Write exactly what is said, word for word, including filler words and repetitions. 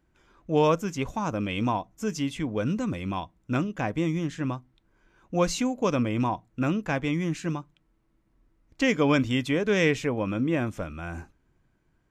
我自己画的眉毛，自己去纹的眉毛，能改变运势吗？我修过的眉毛能改变运势吗？这个问题绝对是我们面粉们